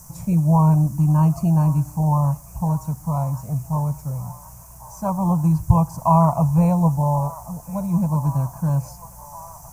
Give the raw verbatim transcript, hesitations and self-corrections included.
He won the nineteen ninety-four Pulitzer Prize in Poetry. Several of these books are available. What do you have over there, Chris?